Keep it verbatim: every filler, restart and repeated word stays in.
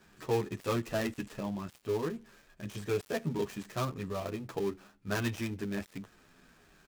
called It's Okay to Tell My Story, and she's got a second book she's currently writing called Managing Domestic.